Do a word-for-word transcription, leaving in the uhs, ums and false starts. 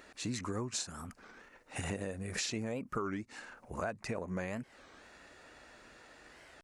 She's growed some. And if she ain't purty, well, that'd tell a man.